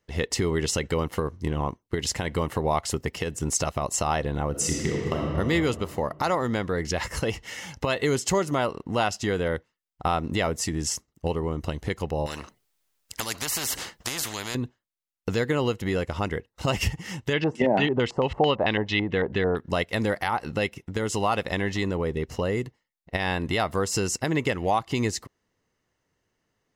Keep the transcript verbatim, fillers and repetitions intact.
hit too. We were just like going for, you know, we were just kind of going for walks with the kids and stuff outside, and I would see people playing. Or maybe it was before. I don't remember exactly, but it was towards my last year there. Um, yeah, I would see these older women playing pickleball, and I'm like, this is, these women, they're going to live to be like a hundred. Like they're just, yeah. they're, they're so full of energy. They're, they're like, and they're at like, there's a lot of energy in the way they played. And yeah, versus, I mean, again, walking is